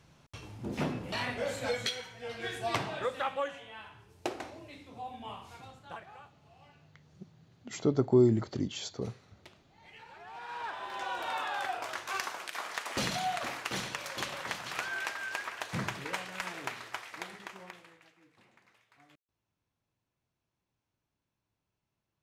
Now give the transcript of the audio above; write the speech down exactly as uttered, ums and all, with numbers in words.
Что такое электричество?